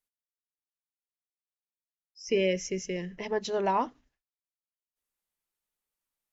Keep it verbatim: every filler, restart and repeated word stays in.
Sì, sì, sì. Hai mangiato là?